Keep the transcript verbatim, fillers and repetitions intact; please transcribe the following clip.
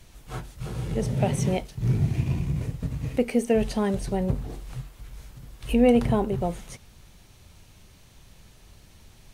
just pressing it, because there are times when you really can't be bothered to